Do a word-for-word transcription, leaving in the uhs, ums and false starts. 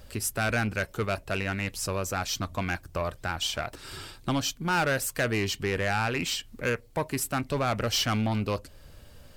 Pakisztán rendre követeli a népszavazásnak a megtartását. Na most mára ez kevésbé reális. Pakisztán továbbra sem mondott